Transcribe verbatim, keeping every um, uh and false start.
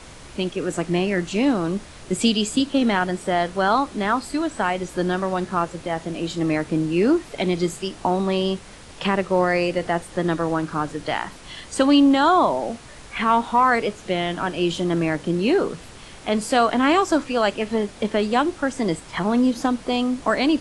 I think it was like May or June, the C D C came out and said, well, now suicide is the number one cause of death in Asian American youth, and it is the only category that that's the number one cause of death. So we know how hard it's been on Asian American youth. And so, and I also feel like if a, if a young person is telling you something, or any